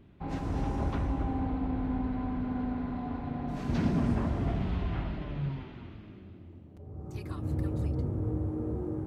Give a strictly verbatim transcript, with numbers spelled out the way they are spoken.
Takeoff complete.